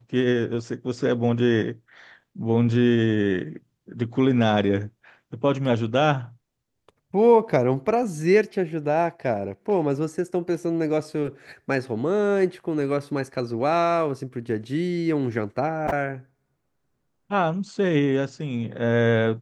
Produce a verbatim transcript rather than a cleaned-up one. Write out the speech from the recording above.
porque eu sei que você é bom de, bom de, de culinária. Você pode me ajudar? Pô, cara, é um prazer te ajudar, cara. Pô, mas vocês estão pensando num negócio mais romântico, um negócio mais casual, assim, pro dia a dia, um jantar? Ah, não sei, assim, é,